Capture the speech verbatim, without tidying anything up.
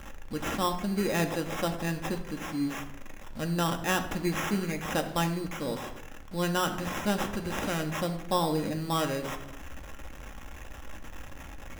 which soften the edge of such antitheses, are not apt to be seen except by neutrals, who are not distressed to discern some folly in martyrs.